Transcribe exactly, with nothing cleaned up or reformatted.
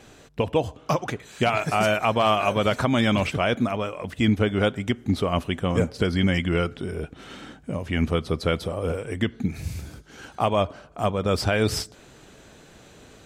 Doch, doch. Ah, okay. Ja, äh, aber aber da kann man ja noch streiten, aber auf jeden Fall gehört Ägypten zu Afrika und ja. der Sinai gehört äh, ja, auf jeden Fall zur Zeit zu äh, Ägypten. Aber aber das heißt,